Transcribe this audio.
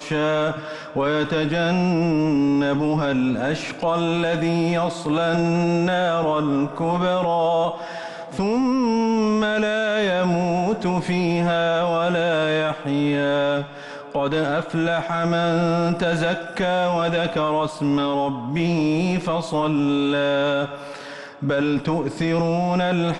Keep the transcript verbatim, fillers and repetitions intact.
ويتجنبها الأشقى الذي يصلى النار الكبرى ثم لا يموت فيها ولا يحيا قد أفلح من تزكى وذكر اسم ربه فصلى بل تؤثرون الحياة